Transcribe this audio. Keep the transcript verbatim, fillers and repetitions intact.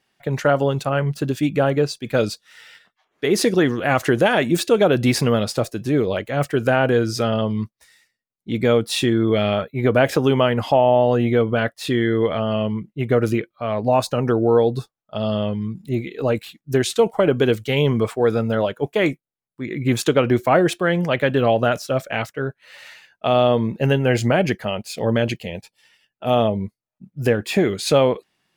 and travel in time to defeat Gygus, because basically after that, you've still got a decent amount of stuff to do. Like after that is um, you go to uh, you go back to Lumine Hall, you go back to um, you go to the uh, Lost Underworld. Um, you, like there's still quite a bit of game before then. They're like, okay, we, you've still got to do Firespring. Like I did all that stuff after. Um, and then there's Magicant or Magicant um, there too. So